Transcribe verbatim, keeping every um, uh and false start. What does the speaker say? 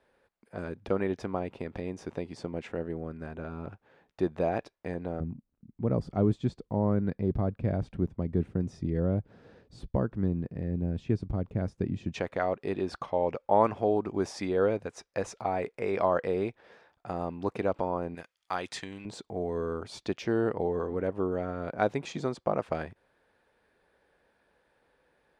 uh, donated to my campaign. So thank you so much for everyone that uh, did that. And um, what else? I was just on a podcast with my good friend Sierra Sparkman, and uh, she has a podcast that you should check out. It is called On Hold with Sierra. That's S I A R A. Um, look it up on iTunes or Stitcher or whatever. Uh, I think she's on Spotify.